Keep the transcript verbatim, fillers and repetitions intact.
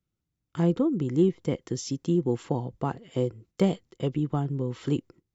I don't believe that the city will fall apart and that everyone will flip